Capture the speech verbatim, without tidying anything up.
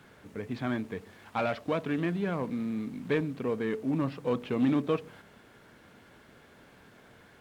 Precisamente a las cuatro y media, dentro de unos ocho minutos,